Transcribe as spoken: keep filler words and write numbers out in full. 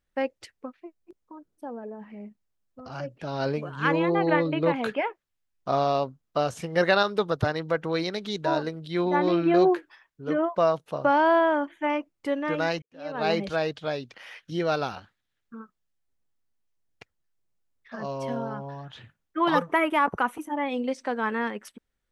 Perfect perfect कौन सा वाला है? Perfect darling you Ariana Grande का है लुक, क्या? सिंगर का नाम तो पता नहीं, बट वही है ना कि ओ darling you darling you look look look perfect perfect tonight, tonight. ये वाला है राइट शायद। राइट राइट, ये वाला। हाँ। अच्छा। और तो और लगता है कि आप काफी सारा इंग्लिश का गाना एक्सप्लोर